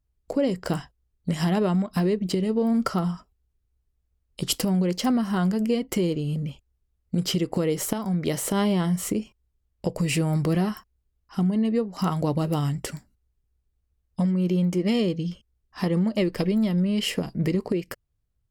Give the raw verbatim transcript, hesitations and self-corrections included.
kureka niharabamu ab'ebigyere bonka. Ekitongore ky'amahanga geeteriine nikirikoresa omu bya sayansi, okujumbura hamwe n'eby'obuhangwa bw'abantu. Omu irindiro eri harimu ebika by'enyamiishwa birikuhika